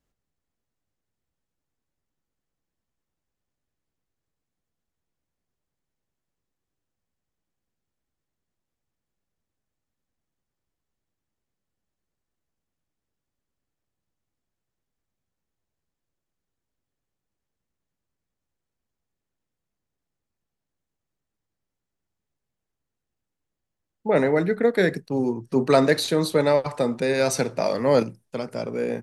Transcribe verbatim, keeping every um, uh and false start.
Bueno, igual yo creo que tu, tu plan de acción suena bastante acertado, ¿no? El tratar de,